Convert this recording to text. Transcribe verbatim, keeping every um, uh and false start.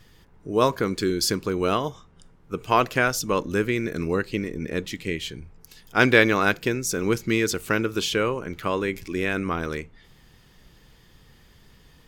Welcome to Simply Well, the podcast about living and working in education. I'm Daniel Atkins, and with me is a friend of the show and colleague, Leanne Miley.